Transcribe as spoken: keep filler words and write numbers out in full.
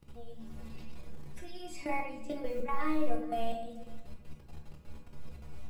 Please hurry, do it right away.